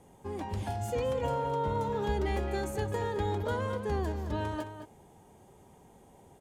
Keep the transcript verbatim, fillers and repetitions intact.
Si l'on renaît un certain nombre de fois.